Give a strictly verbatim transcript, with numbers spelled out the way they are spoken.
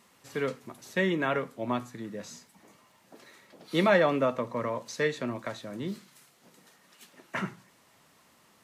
する聖なるお祭りです。今読んだところ、聖書の箇所に